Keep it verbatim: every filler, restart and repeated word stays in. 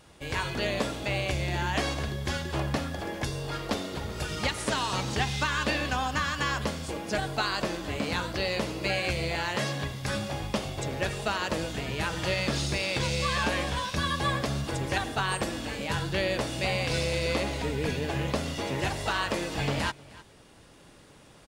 Jag sa, träffar du någon annan så träffar du mig aldrig mer. Träffar du mig aldrig mer. Träffar du mig aldrig mer. Träffar du mig aldrig mer.